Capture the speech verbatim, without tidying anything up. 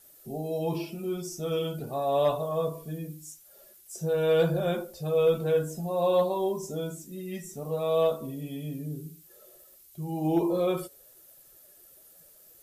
O Schlüssel Davids, Zepter des Hauses Israel, du öffnest